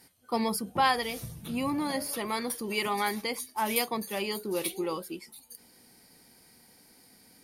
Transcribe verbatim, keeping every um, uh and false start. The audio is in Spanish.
Como su padre y uno de sus hermanos tuvieron antes, había contraído tuberculosis.